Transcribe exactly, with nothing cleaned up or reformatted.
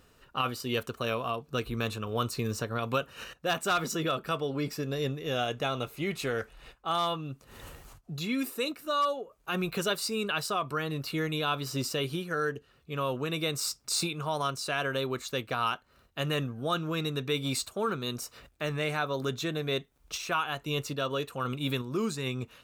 Obviously, you have to play, uh, like you mentioned, a one seed in the second round, but that's obviously a couple of weeks in, in uh, down the future. Um, do you think, though, I mean, because I've seen, I saw Brandon Tierney obviously say he heard, you know, a win against Seton Hall on Saturday, which they got, and then one win in the Big East tournament, and they have a legitimate shot at the N C double A tournament, even losing